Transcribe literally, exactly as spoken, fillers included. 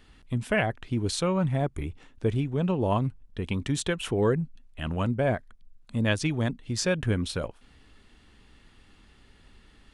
In fact, he was so unhappy that he went along, taking two steps forward and one back. And as he went, he said to himself,